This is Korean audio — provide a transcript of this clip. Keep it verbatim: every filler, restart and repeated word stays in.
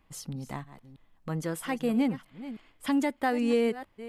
습니다. 먼저 사계는 상자 따위에